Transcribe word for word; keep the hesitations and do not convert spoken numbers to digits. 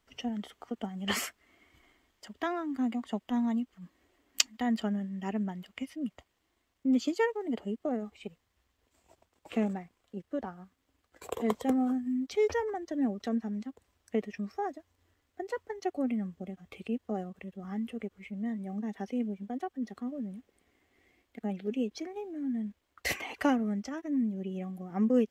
붙여놨는데 그것도 아니라서 적당한 가격, 적당한 이쁨. 일단 저는 나름 만족했습니다. 근데 실제로 보는 게 더 이뻐요, 확실히. 결말 이쁘다. 별점은 칠 점 만점에 오 점 삼 점? 그래도 좀 후하죠? 반짝반짝거리는 모래가 되게 이뻐요. 그래도 안쪽에 보시면 영상 자세히 보시면 반짝반짝 하거든요. 약간 유리에 찔리면은 날카로운 작은 유리 이런 거 안 보일